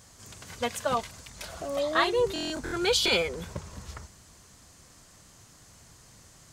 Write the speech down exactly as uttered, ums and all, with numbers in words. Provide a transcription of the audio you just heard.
Let's go. I didn't give you permission.